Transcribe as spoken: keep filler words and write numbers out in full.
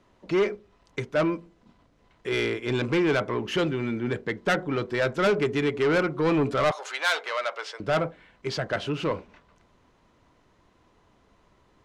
que están eh, en el medio de la producción de un, de un espectáculo teatral que tiene que ver con un trabajo final que van a presentar. ¿Es Acasuso?